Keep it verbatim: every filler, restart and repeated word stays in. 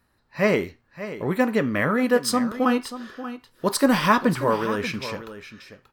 Hey, hey, are we going to get married at some point? At some point? What's going to happen to our relationship?